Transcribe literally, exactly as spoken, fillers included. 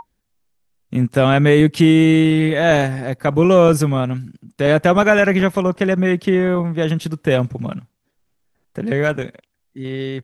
Então é meio que. É, é cabuloso, mano. Tem até uma galera que já falou que ele é meio que um viajante do tempo, mano. Tá ligado? E,